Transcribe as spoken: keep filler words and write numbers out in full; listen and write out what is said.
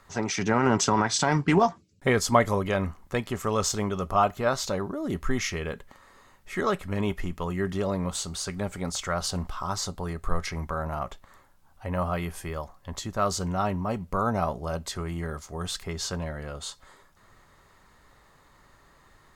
Thanks for doing. Until next time, be well. Hey, it's Michael again. Thank you for listening to the podcast. I really appreciate it. If you're like many people, you're dealing with some significant stress and possibly approaching burnout. I know how you feel. In two thousand nine, my burnout led to a year of worst-case scenarios.